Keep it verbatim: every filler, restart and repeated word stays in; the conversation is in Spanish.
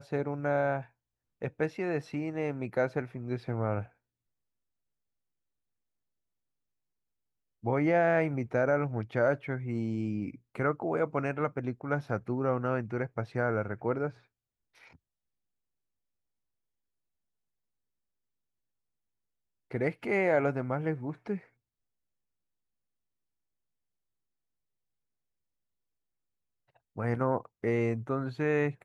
hacer una especie de cine en mi casa el fin de semana. Voy a invitar a los muchachos y creo que voy a poner la película Satura, una aventura espacial, ¿la recuerdas? ¿Crees que a los demás les guste? Bueno, eh, entonces